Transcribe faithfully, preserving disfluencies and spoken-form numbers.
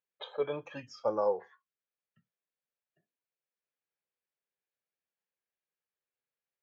Für den Kriegsverlauf.